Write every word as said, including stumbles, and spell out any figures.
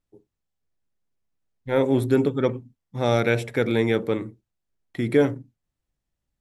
हाँ उस दिन तो फिर अब हाँ रेस्ट कर लेंगे अपन। ठीक है।